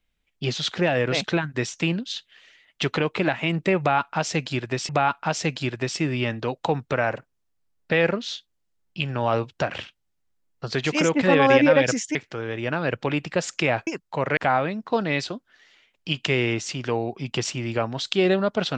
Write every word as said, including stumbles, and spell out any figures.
Y esos criaderos Sí, clandestinos, yo creo que la gente va a seguir, dec- va a seguir decidiendo comprar perros y no adoptar. Entonces yo sí, es creo que que eso no deberían debiera haber, existir. perfecto, deberían haber políticas que acaben con eso y que si lo, y que si digamos quiere una persona